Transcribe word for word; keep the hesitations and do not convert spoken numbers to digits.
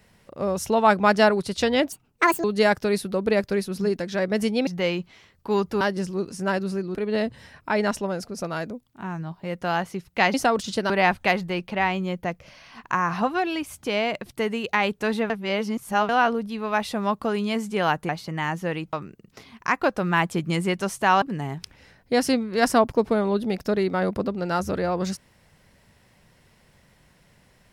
Slovák, Maďar, utečenec. Ale sú ľudia, ktorí sú dobrí a ktorí sú zlí, takže aj medzi nimi dej kultúru nájdu zlí ľudia, aj na Slovensku sa nájdu. Áno, je to asi v každej sa určite na... v každej krajine. Tak. A hovorili ste vtedy aj to, že vieš, že sa veľa ľudí vo vašom okolí nezdieľa tie vaše názory. Ako to máte dnes? Je to stále ne? Ja, si, ja sa obklopujem ľuďmi, ktorí majú podobné názory, alebo že